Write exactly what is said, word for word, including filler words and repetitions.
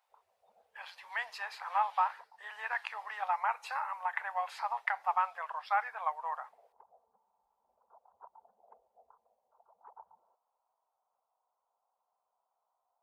Els diumenges, a l'alba, ell era qui obria la marxa amb la creu alçada al capdavant del rosari de l'Aurora.